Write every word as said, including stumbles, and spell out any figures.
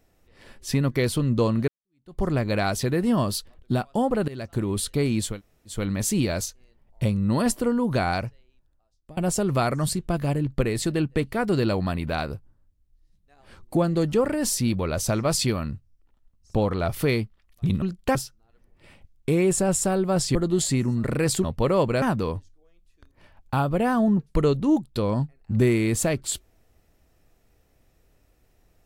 sino que es un don gratuito por la gracia de Dios, la obra de la cruz que hizo el, hizo el Mesías en nuestro lugar para salvarnos y pagar el precio del pecado de la humanidad. Cuando yo recibo la salvación por la fe y no esa salvación producir un resultado por obra, habrá un producto de esa experiencia